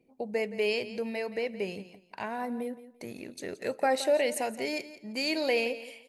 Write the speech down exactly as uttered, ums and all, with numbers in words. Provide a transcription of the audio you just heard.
O bebê do meu bebê. Ai, meu Deus, eu, eu quase chorei só de, de ler